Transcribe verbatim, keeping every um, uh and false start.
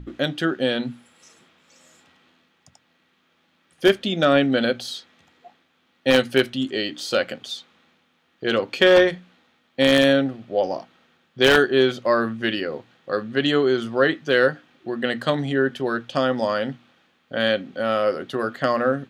enter in fifty-nine minutes and fifty-eight seconds. Hit OK, and voila. There is our video. Our video is right there. We're going to come here to our timeline and uh, to our counter,